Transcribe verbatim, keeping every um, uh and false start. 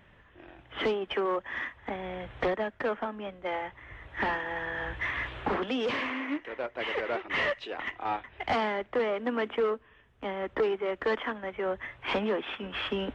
所以就呃得到各方面的呃鼓励，得到大家得到很多奖啊。呃，对，那么就呃对这歌唱呢就很有信心。